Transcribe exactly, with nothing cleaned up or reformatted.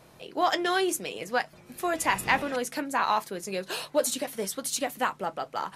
What annoys me is what, for a test, everyone always comes out afterwards and goes, what did you get for this? What did you get for that? Blah, blah, blah.